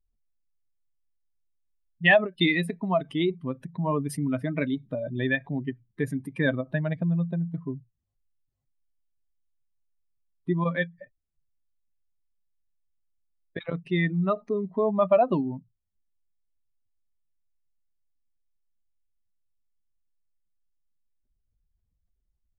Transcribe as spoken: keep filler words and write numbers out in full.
Ya, porque ese es como arcade, pues este es como de simulación realista. La idea es como que te sentís que de verdad estás manejando nota en este juego. Tipo, eh, pero que no es un juego más barato, po.